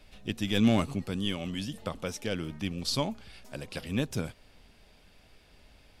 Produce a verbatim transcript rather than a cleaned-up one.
est également accompagné en musique par Pascal Desmonsant à la clarinette.